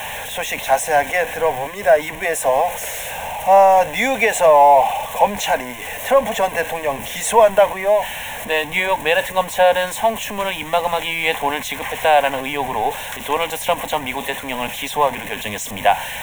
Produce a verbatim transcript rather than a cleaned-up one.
소식 자세하게 들어봅니다. 이 부에서 아, 뉴욕에서 검찰이 트럼프 전 대통령 기소한다고요? 네, 뉴욕 맨해튼 검찰은 성추문을 입막음하기 위해 돈을 지급했다라는 의혹으로 도널드 트럼프 전 미국 대통령을 기소하기로 결정했습니다.